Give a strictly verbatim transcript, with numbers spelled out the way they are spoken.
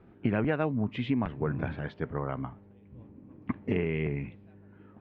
y le había dado muchísimas vueltas a este programa. Eh,